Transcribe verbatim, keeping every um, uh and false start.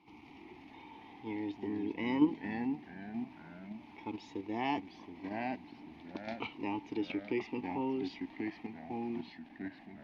Here's the new end. End, end, end. Comes to that. Comes to that. Down to this replacement hose. This replacement hose. Replacement